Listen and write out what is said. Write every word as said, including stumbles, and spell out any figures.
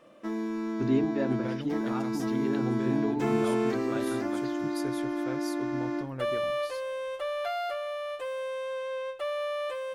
Zudem werden bei vielen Arten die inneren Bindungen im Laufe des weiteren Wachstums sa surface, augmentant l'adhérence.